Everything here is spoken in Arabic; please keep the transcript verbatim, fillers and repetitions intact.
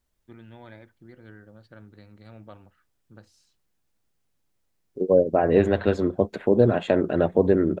دول إن هو لعيب كبير غير مثلا بلينجهام وبالمر بس. وبعد إذنك لازم نحط فودن عشان أنا فودن